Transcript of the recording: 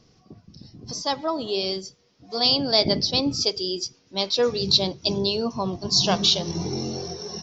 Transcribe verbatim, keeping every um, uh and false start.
For several years, Blaine led the Twin Cities metro region in new home construction.